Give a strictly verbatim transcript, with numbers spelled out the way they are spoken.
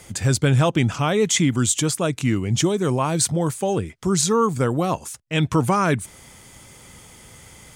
has been helping high achievers just like you enjoy their lives more fully, preserve their wealth, and provide